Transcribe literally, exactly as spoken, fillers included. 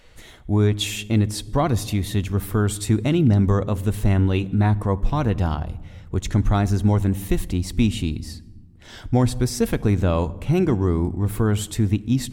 which in its broadest usage refers to any member of the family Macropodidae, which comprises more than fifty species. More specifically, though, kangaroo refers to the eastern